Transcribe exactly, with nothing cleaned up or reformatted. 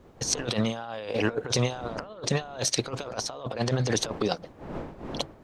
Este lo tenía, eh, lo, lo tenía agarrado, lo tenía, este, creo que abrazado, aparentemente lo estaba cuidando.